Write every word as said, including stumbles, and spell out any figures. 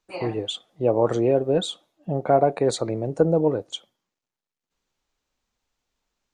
Fulles, llavors i herbes, encara que s'alimenten de bolets.